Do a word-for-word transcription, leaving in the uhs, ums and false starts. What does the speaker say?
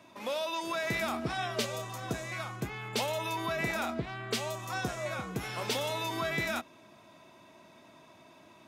I'm all the way up, all the way up, I'm all the way up.